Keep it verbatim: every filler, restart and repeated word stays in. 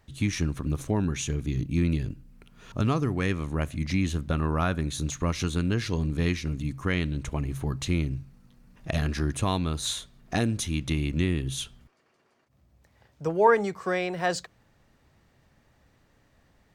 persecution from the former Soviet Union. Another wave of refugees have been arriving since Russia's initial invasion of Ukraine in twenty fourteen. Andrew Thomas, N T D News. The war in Ukraine has